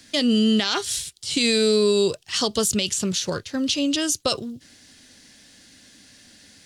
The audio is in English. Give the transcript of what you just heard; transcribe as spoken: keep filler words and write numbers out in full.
enough to help us make some short-term changes, but